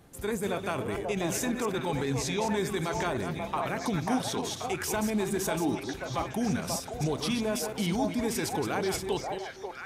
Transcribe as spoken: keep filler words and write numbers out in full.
tres de la tarde, en el Centro de Convenciones de McAllen, habrá concursos, exámenes de salud, vacunas, mochilas y útiles escolares todos.